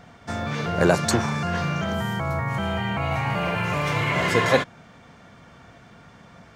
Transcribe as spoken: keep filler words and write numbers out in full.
Elle a tout. C'est très